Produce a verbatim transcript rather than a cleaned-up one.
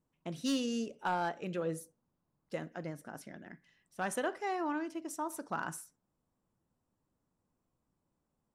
And he uh, enjoys dan- a dance class here and there. So I said, okay, why don't we take a salsa class?